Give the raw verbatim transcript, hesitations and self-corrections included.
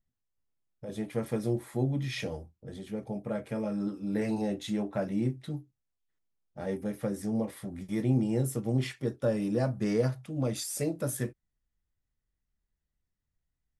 A gente vai fazer um fogo de chão. A gente vai comprar aquela lenha de eucalipto, aí vai fazer uma fogueira imensa. Vamos espetar ele aberto, mas sem estar